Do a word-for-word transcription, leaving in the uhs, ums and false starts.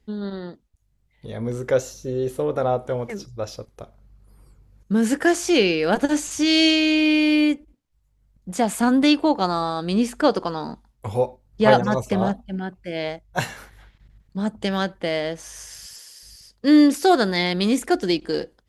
うん。いや、難しそうだなって思ってちょっと出しちゃった。難しい。私、じゃあさんでいこうかな。ミニスカートかな。お、いや、ファイナルア待って待ンサって待って。待って待って。すうん、そうだね。ミニスカートでいく。